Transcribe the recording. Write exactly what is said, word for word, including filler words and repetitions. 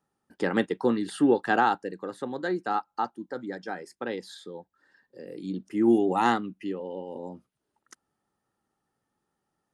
chiaramente con il suo carattere, con la sua modalità, ha tuttavia già espresso, ehm, il più ampio